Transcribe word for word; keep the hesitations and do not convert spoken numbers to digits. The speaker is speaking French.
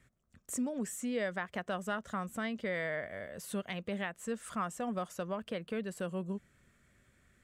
Petit mot aussi, euh, vers quatorze heures trente-cinq, euh, sur Impératif français, on va recevoir quelqu'un de ce regroupement